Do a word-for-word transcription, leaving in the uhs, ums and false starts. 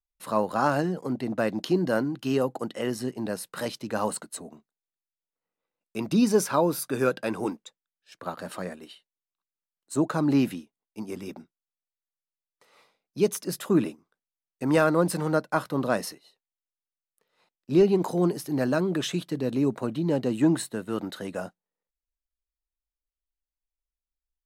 Frau Rahel und den beiden Kindern, Georg und Else, in das prächtige Haus gezogen. »In dieses Haus gehört ein Hund«, sprach er feierlich. So kam Levi in ihr Leben. Jetzt ist Frühling, im Jahr neunzehnhundertachtunddreißig. Lilienkron ist in der langen Geschichte der Leopoldiner der jüngste Würdenträger.